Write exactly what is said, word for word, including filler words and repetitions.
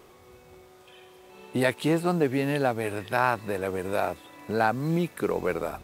Y aquí es donde viene la verdad de la verdad, la micro verdad.